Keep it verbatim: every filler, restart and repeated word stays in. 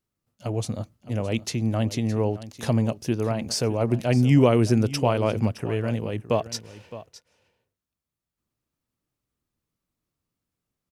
I wasn't a you know eighteen, nineteen year old coming up through the ranks, so I I knew I was in the twilight of my career anyway. But